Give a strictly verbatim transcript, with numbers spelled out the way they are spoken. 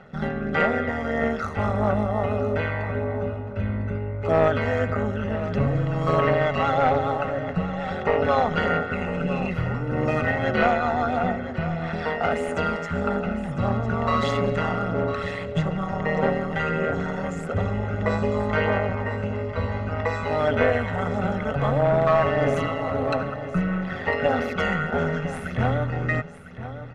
گل خواب گل گلدون من ماه بیرون من از تو تنها شدم چو ماهی از آب حال هر آرزو رفته از